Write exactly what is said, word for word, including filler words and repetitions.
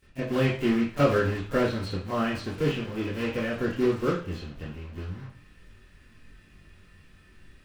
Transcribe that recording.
At length he recovered his presence of mind sufficiently to make an effort to avert his impending doom.